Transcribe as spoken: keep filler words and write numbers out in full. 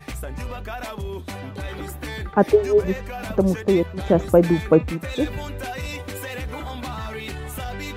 А ты едешь, потому что я сейчас пойду по пицце.